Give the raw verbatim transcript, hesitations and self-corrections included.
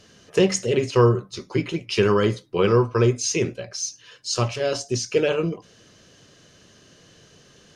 Text editor to quickly generate boilerplate syntax, such as the skeleton